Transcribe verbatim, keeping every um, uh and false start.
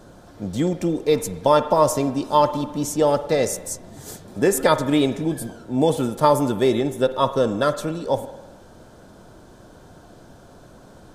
due to its bypassing the R T P C R tests. This category includes most of the thousands of variants that occur naturally of